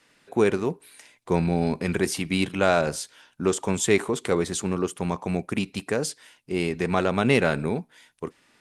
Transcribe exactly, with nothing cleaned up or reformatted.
acuerdo como en recibir las, los consejos, que a veces uno los toma como críticas eh, de mala manera, ¿no?